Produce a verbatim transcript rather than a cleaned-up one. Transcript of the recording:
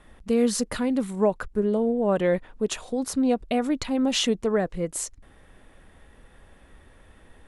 There's a kind of rock below water which holds me up every time I shoot the rapids.